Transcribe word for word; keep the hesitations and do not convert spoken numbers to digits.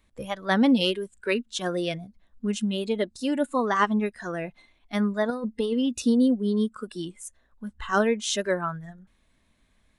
They had lemonade with grape jelly in it, which made it a beautiful lavender color, and little baby teeny weeny cookies with powdered sugar on them.